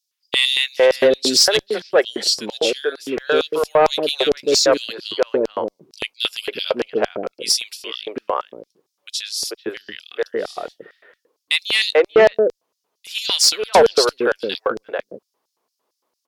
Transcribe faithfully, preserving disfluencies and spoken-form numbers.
And, and just like, just like in the chair for a while, waking up and just going home. Like nothing had happened. happened. He seemed fine. He seemed fine. Which is, which is very, odd. very odd. And yet, and yet he also he returned to work the next day.